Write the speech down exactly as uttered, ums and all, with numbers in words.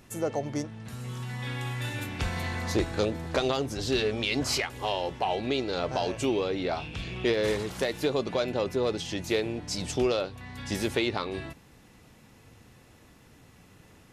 的工兵。是，刚刚刚只是勉强哦，保命啊，保住而已啊。呃，在最后的关头，最后的时间挤出了几只飞机。